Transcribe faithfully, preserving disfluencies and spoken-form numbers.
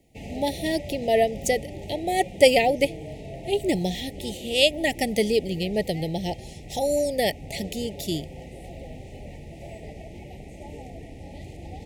ꯃꯍꯥꯛꯀꯤ ꯃꯔꯝꯆꯠ ꯑꯃꯠꯇ ꯌꯥꯎꯗꯦ꯫ ꯑꯩꯅ ꯃꯍꯥꯛꯀꯤ ꯍꯦꯛ ꯅꯥꯀꯟꯗ ꯂꯦꯞꯂꯤꯉꯩ ꯃꯇꯝꯗ ꯃꯍꯥꯛ ꯍꯧꯅ ꯊꯒꯦꯛꯈꯤ꯫